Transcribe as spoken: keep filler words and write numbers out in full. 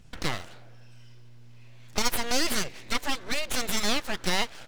God. That's amazing. Different regions in Africa